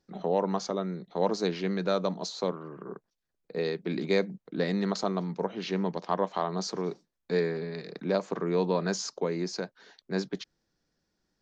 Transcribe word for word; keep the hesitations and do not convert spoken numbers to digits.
الحوار مثلا حوار زي الجيم ده ده مأثر آه، بالإيجاب، لأني مثلا لما بروح الجيم بتعرف على ناس ر- آه، ليها في الرياضة، ناس كويسة، ناس